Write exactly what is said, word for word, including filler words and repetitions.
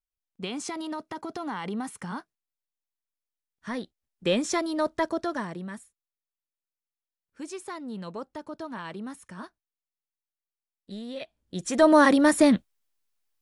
電車に乗ったことがありますか？はい、電車に乗ったことがあります。富士山に登ったことがありますか？いいえ、一度もありません。